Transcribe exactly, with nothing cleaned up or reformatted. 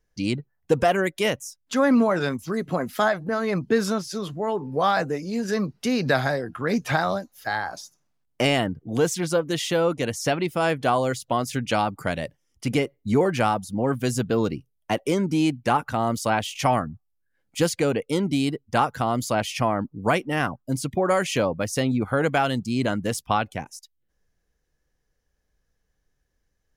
Indeed, the better it gets. Join more than three point five million businesses worldwide that use Indeed to hire great talent fast. And listeners of this show get a seventy-five dollars sponsored job credit to get your jobs more visibility at Indeed.com slash charm. Just go to Indeed.com slash charm right now and support our show by saying you heard about Indeed on this podcast.